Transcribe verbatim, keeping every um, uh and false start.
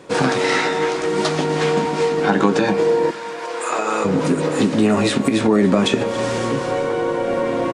How'd it go with Dad? Uh, you know, he's, he's worried about you.